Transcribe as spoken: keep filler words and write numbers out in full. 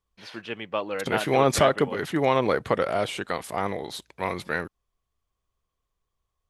Just for Jimmy Butler. And So if not you do it want to for talk about, everyone. if you want to like put an asterisk on finals runs, man,